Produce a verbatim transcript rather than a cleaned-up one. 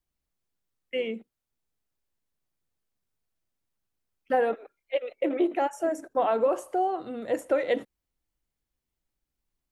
Sí, claro. En, en mi caso es como agosto, mm, estoy en